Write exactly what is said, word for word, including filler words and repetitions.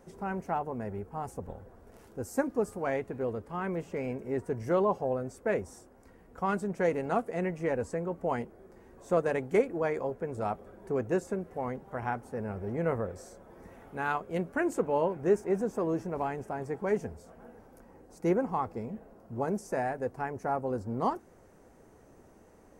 Time travel may be possible. The simplest way to build a time machine is to drill a hole in space. Concentrate enough energy at a single point so that a gateway opens up to a distant point, perhaps in another universe. Now, in principle, this is a solution of Einstein's equations. Stephen Hawking once said that time travel is not